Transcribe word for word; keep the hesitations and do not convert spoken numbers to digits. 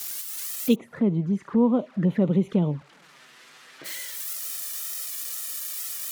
Extrait du discours de Fabrice Caro.